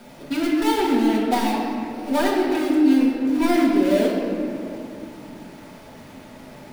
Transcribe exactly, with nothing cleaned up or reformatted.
You were telling me that one of the things you can do